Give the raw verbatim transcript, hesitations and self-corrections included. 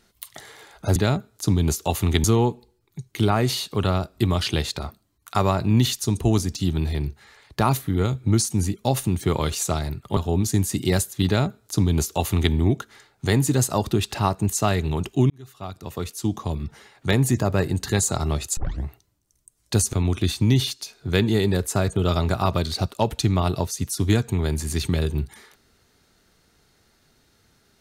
Also da zumindest offen genug. So gleich oder immer schlechter, aber nicht zum Positiven hin. Dafür müssten sie offen für euch sein. Und warum sind sie erst wieder, zumindest offen genug, wenn sie das auch durch Taten zeigen und ungefragt auf euch zukommen, wenn sie dabei Interesse an euch zeigen. Das vermutlich nicht, wenn ihr in der Zeit nur daran gearbeitet habt, optimal auf sie zu wirken, wenn sie sich melden.